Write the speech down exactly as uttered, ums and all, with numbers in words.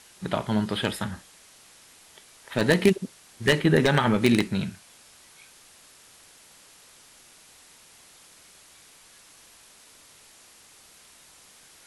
بتاع تمنتاشر سنة. فده كده ده كده جمع ما بين الاتنين.